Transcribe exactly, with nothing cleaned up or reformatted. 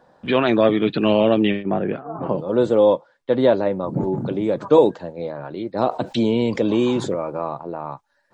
ပြောနိုင်သွားပြီလို့ကျွန်တော်တော့မြင်ပါတယ်ဗျဟုတ်လို့ဆိုတော့တတိယလိုင်းမှာကိုကလေးကတော်တော်ခံခဲ့ရတာလေဒါအပြင်ကလေးဆိုတာကဟလာ